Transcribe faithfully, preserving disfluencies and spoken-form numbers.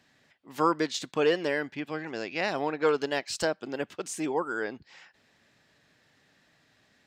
verbiage to put in there, and people are going to be like, yeah, I want to go to the next step, and then it puts the order in.